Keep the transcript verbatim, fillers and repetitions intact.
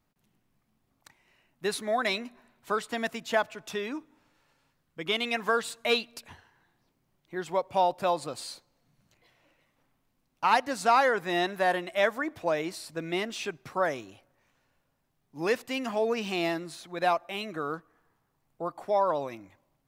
This morning, First Timothy chapter two, beginning in verse eight, here's what Paul tells us. I desire then that in every place the men should pray, lifting holy hands without anger or quarreling.